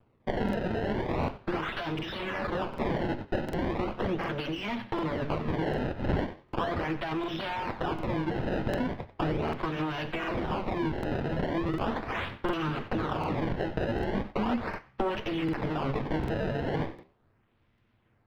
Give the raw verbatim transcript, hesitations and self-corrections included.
Cantamos ya con el piano por el